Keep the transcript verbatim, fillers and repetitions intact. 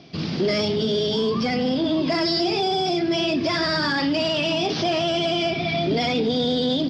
नहीं जंगल में जाने से नहीं